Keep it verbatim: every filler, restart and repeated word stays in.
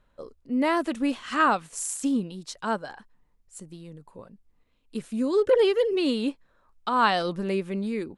"Now that we have seen each other," said the unicorn, "if you'll believe in me, I'll believe in you.